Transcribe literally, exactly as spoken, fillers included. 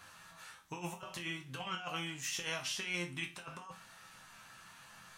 Où vas-tu dans la rue chercher du tabac?